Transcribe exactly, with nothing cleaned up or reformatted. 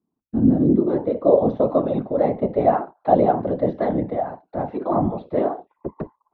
Aldamendu bateko osoko bilkura etetea, kalean protesta egitea, trafikoa moztea.